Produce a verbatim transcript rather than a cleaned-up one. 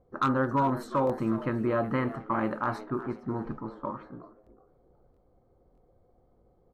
Undergone salting can be identified as to its multiple sources.